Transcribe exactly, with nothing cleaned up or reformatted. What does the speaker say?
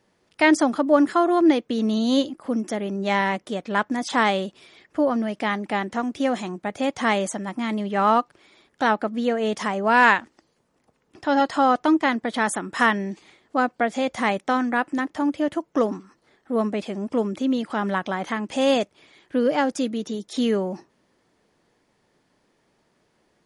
การส่งขบวนเข้าร่วมในปีนี้คุณจริญญาเกียรติลับณชัยผู้อำนวยการการท่องเที่ยวแห่งประเทศไทยสำนักงานนิวยอร์กกล่าวกับ วี โอ เอ ไทยว่าททท.ต้องการประชาสัมพันธ์ว่าประเทศไทยต้อนรับนักท่องเที่ยวทุกกลุ่มรวมไปถึงกลุ่มที่มีความหลากหลายทางเพศหรือ แอล จี บี ที คิว